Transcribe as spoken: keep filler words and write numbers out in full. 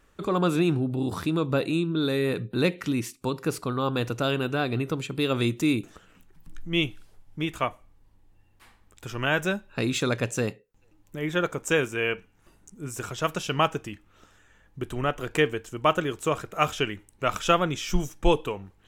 לכל המאזינים וברוכים הבאים לבלקליסט, פודקאסט קולנוע מאת אתר עין הדג. אני תום שפירא ואיתי. מי? מי איתך? אתה שומע את זה? האיש של הקצה. האיש של הקצה, זה... זה חשבת שמטתי בתאונת רכבת ובאת לרצוח את אח שלי, ועכשיו אני שוב פה, תום.